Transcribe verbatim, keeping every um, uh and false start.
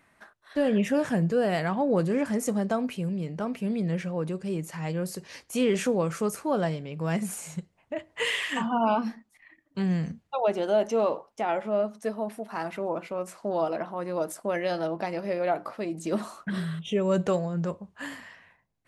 对，你说的很对，然后我就是很喜欢当平民，当平民的时候我就可以猜，就是即使是我说错了也没关系。啊，嗯，那我觉得就假如说最后复盘的时候我说错了，然后就我错认了，我感觉会有点儿愧疚。是我懂，我懂。